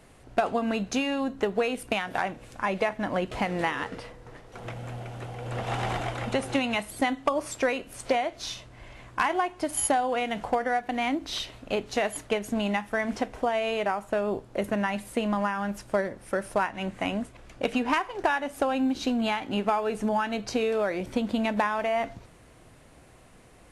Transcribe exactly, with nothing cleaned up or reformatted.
But when we do the waistband, I, I definitely pin that. Just doing a simple straight stitch. I like to sew in a quarter of an inch. It just gives me enough room to play. It also is a nice seam allowance for, for flattening things. If you haven't got a sewing machine yet and you've always wanted to, or you're thinking about it,